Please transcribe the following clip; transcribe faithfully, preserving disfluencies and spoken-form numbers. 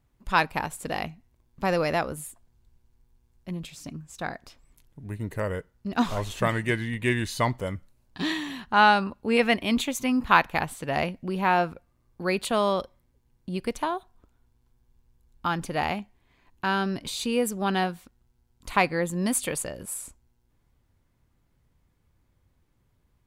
podcast today. By the way, that was an interesting start. We can cut it. No. I was just trying to get you, give you something. Um, we have an interesting podcast today. We have Rachel Uchitel on today. Um, she is one of Tiger's mistresses.